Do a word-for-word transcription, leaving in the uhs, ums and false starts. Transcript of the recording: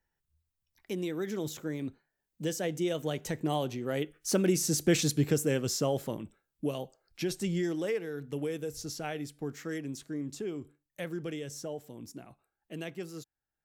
in the original Scream, this idea of like technology, right? Somebody's suspicious because they have a cell phone. Well, just a year later, the way that society's portrayed in Scream two, everybody has cell phones now. And that gives us